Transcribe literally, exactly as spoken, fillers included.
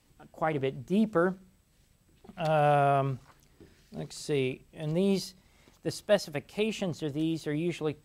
quite a bit deeper. Um, let's see, and these, the specifications of these are usually